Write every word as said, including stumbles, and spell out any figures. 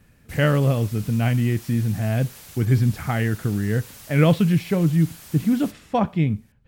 parallels that the ninety-eight season had with his entire career. And it also just shows you that he was a fucking